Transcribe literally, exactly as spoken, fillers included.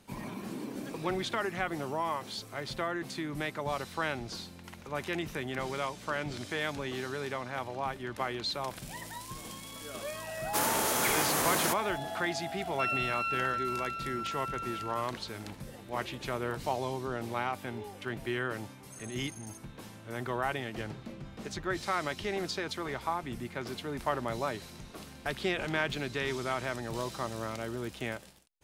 When we started having the romps, I started to make a lot of friends. Like anything, you know, without friends and family, you really don't have a lot. You're by yourself. There's a bunch of other crazy people like me out there who like to show up at these romps and watch each other fall over and laugh and drink beer and, and eat and, and then go riding again. It's a great time. I can't even say it's really a hobby because it's really part of my life. I can't imagine a day without having a Rokon around. I really can't.